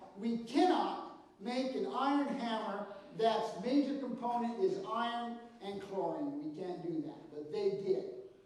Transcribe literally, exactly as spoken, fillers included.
We cannot make an iron hammer that's major component is iron and chlorine. We can't do that, but they did.